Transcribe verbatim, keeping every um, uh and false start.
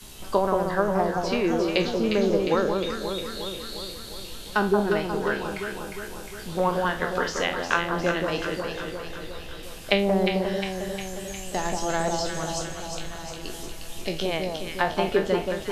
going on in her head too, and she made it work. I'm gonna make it work. one hundred percent. I'm gonna make it work. And that's what I just want to say. Again, I think it's a